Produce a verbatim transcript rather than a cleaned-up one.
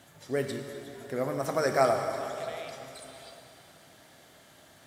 Reggie, que veamos una zapa de cara.